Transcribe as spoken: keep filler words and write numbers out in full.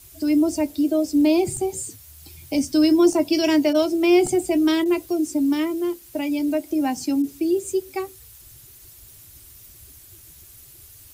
Estuvimos aquí dos meses. Estuvimos aquí durante dos meses, semana con semana, trayendo activación física.